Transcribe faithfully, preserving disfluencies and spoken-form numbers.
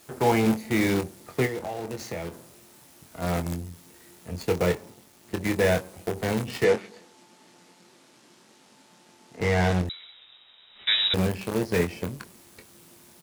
we're going to clear all of this out. Um, and so by to do that, hold down Shift and initialization.